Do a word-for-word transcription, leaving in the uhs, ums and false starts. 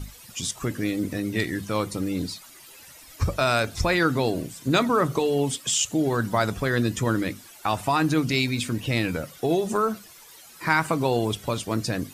just quickly and, and get your thoughts on these. Uh, player goals. Number of goals scored by the player in the tournament. Alphonso Davies from Canada. Over half a goal is plus one ten.